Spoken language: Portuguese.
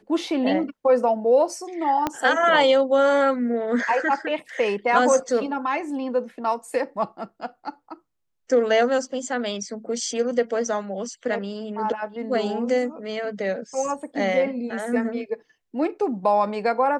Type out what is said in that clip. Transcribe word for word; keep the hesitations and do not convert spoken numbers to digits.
Cochilinho É. depois do almoço, nossa, aí Ah, pronto. eu amo! Aí tá perfeito. É a Nossa, tu, rotina mais linda do final de semana. tu leu meus pensamentos. Um cochilo depois do almoço, pra É mim, no domingo ainda, maravilhoso. meu Deus. Nossa, que É. delícia, Aham. amiga. Muito bom, amiga. Agora